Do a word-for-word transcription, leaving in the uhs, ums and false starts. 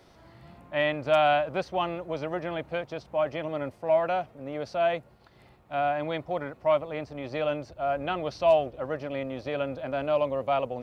And uh, this one was originally purchased by a gentleman in Florida in the U S A, uh, and we imported it privately into New Zealand. Uh, none were sold originally in New Zealand, and they're no longer available